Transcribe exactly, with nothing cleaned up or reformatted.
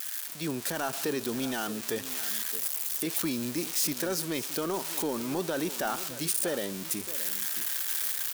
di un carattere dominante e quindi si trasmettono con modalità differenti.